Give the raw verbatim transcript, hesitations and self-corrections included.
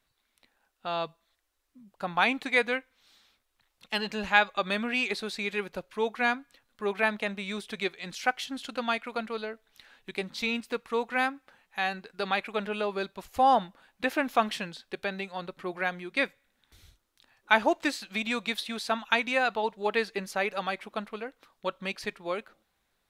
uh, combined together, and it will have a memory associated with a program. The program can be used to give instructions to the microcontroller. You can change the program, and the microcontroller will perform different functions depending on the program you give. I hope this video gives you some idea about what is inside a microcontroller, what makes it work.